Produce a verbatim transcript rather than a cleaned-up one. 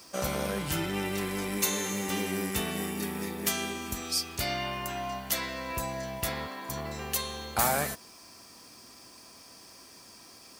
years. I